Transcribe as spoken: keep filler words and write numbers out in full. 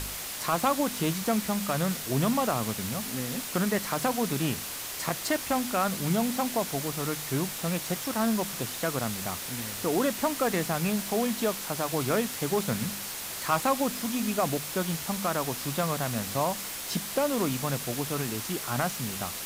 자사고 재지정 평가는 오 년마다 하거든요. 네. 그런데 자사고들이 자체 평가한 운영성과 보고서를 교육청에 제출하는 것부터 시작을 합니다. 네. 올해 평가 대상인 서울지역 자사고 열세 곳은 자사고 주기기가 목적인 평가라고 주장을 하면서 집단으로 이번에 보고서를 내지 않았습니다.